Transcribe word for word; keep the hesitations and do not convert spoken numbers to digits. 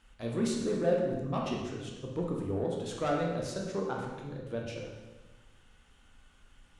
I have recently read with much interest a book of yours describing a Central African adventure.